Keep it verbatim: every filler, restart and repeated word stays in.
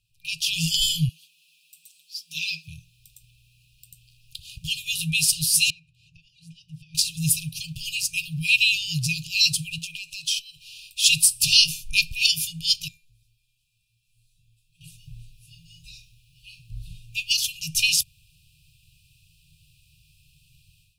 Get you home. Stop it. Pony girls would be so sick. I always loved the foxes with these little crumb ponies and the radio. Exactly, Alex. Where did you get that shirt? Shit's tough. F B L football day. It was from the T